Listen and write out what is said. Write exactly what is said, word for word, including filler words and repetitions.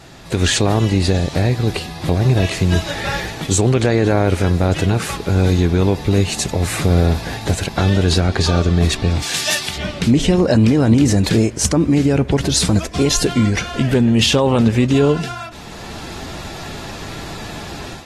te verslaan die zij eigenlijk belangrijk vinden. Zonder dat je daar van buitenaf uh, je wil oplegt of uh, dat er andere zaken zouden meespelen. Michel en Melanie zijn twee Stand.media-reporters van het eerste uur. Ik ben Michel van de video.